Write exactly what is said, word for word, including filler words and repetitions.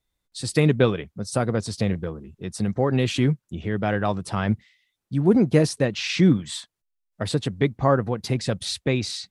Sustainability. Let's talk about sustainability. It's an important issue. You hear about it all the time. You wouldn't guess that shoes are such a big part of what takes up space